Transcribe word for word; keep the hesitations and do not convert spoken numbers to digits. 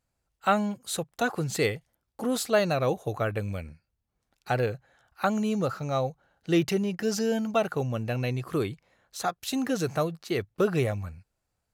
आं सप्ता खुनसे क्रुज लाइनाराव हगारदोंमोन आरो आंनि मोखांआव लैथोनि गोजोन बारखौ मोनदांनायनिख्रुइ साबसिन गोजोनथाव जेबो गैयामोन।